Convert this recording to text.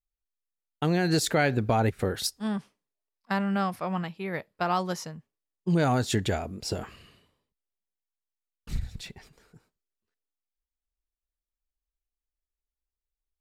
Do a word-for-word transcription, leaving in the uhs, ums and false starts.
I'm going to describe the body first. Mm. I don't know if I want to hear it, but I'll listen. Well, it's your job, so.